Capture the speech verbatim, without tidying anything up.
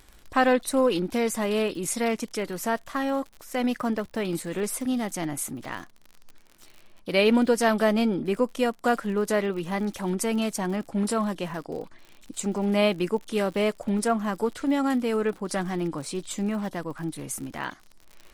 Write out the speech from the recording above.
팔월 초 인텔사의 이스라엘 칩제조사 타이옥 세미컨덕터 인수를 승인하지 않았습니다. 레이몬도 장관은 미국 기업과 근로자를 위한 경쟁의 장을 공정하게 하고 중국 내 미국 기업의 공정하고 투명한 대우를 보장하는 것이 중요하다고 강조했습니다.